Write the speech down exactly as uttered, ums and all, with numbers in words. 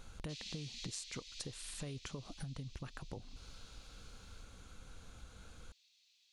Deadly, destructive, fatal, and implacable.